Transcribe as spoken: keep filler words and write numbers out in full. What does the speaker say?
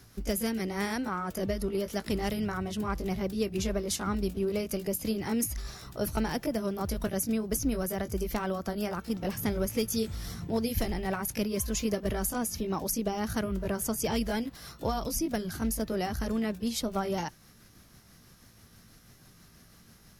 تزامن مع تبادل إطلاق نار مع مجموعة إرهابية بجبل الشعامبي بولاية القصرين أمس، وفق ما أكده الناطق الرسمي باسم وزارة الدفاع الوطنية العقيد بالحسن الوسليتي، مضيفا أن العسكري استشهد بالرصاص فيما أصيب آخر بالرصاص أيضا، وأصيب الخمسة الآخرون بشظايا.